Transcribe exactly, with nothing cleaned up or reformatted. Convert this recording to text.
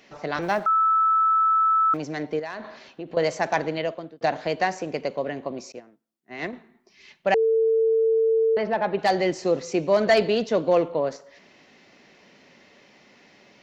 Zelanda, la misma entidad, y puedes sacar dinero con tu tarjeta sin que te cobren comisión. ¿eh? Por aquí, ¿cuál es la capital del sur? Si Bondi Beach o Gold Coast.